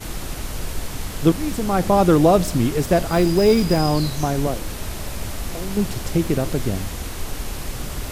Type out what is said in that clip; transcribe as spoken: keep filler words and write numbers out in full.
The reason my Father loves me is that I lay down my life, only to take it up again.